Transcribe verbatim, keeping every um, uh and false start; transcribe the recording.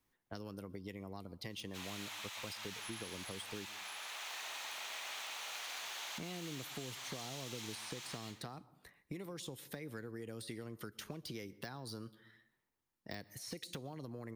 Another one that'll be getting a lot of attention, and one requested eagle in post three. And in the fourth trial, I'll go to the six on top. Universal favorite, Ariadosa yearling for twenty-eight thousand at six to one in the morning.